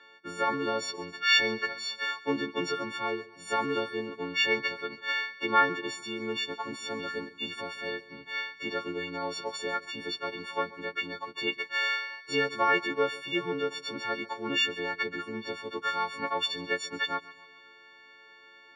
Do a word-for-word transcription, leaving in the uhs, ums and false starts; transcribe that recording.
Sammlers und Schenkers, und in unserem Fall Sammlerin und Schenkerin. Gemeint ist die Münchner Kunstsammlerin Eva Felten, die darüber hinaus auch sehr aktiv ist bei den Freunden der Pinakothek. Sie hat weit über vierhundert zum Teil ikonische Werke berühmter Fotografen aus den letzten knapp